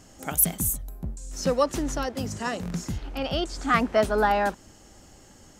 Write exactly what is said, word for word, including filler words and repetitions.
process. So what's inside these tanks? In each tank there's a layer of